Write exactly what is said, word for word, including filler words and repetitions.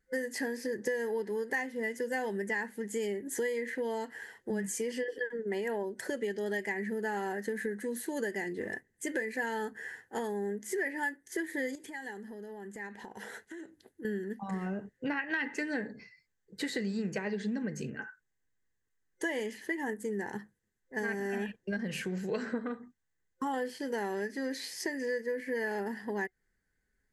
嗯，城市，对，我读的大学就在我们家附近，所以说我嗯其实是没有特别多的感受到就是住宿的感觉，基本上，嗯，基本上就是一天两头的往家跑，嗯。啊，那那真的就是离你家就是那么近啊，对，是非常近的。那那也嗯、真的很舒服。哦，是的，就甚至就是晚